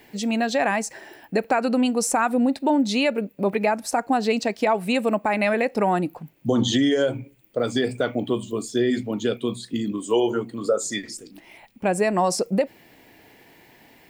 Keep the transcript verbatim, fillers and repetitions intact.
de Minas Gerais. Deputado Domingos Sávio, muito bom dia. Obrigado por estar com a gente aqui ao vivo no painel eletrônico. Bom dia. Prazer estar com todos vocês. Bom dia a todos que nos ouvem ou que nos assistem. Prazer nosso. De...